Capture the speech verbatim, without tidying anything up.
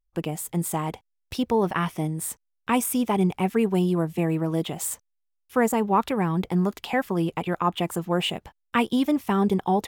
and said, "People of Athens, I see that in every way you are very religious. For as I walked around and looked carefully at your objects of worship, I even found an altar